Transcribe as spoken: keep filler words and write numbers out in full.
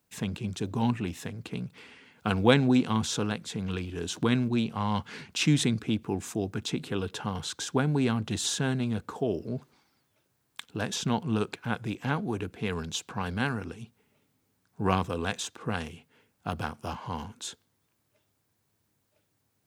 thinking to godly thinking. And when we are selecting leaders, when we are choosing people for particular tasks, when we are discerning a call, let's not look at the outward appearance primarily. Rather, let's pray about the heart.